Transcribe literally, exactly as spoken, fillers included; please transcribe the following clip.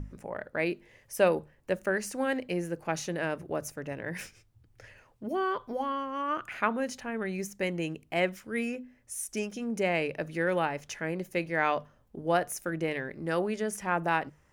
for it, right? So the first one is the question of what's for dinner. Wah, wah. How much time are you spending every stinking day of your life trying to figure out what's for dinner? No, we just had that